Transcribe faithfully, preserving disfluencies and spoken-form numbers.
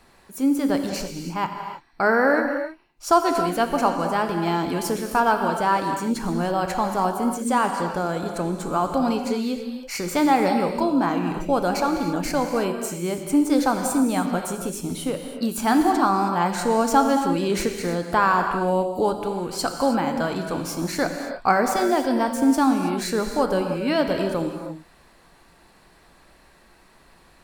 经济的意识形态。而消费主义在不少国家里面，尤其是发达国家，已经成为了创造经济价值的一种主要动力之一，使现代人有购买与获得商品的社会及经济上的信念和集体情绪。以前通常来说，消费主义是指大多过度消购买的一种形式，而现在更加倾向于是获得愉悦的一种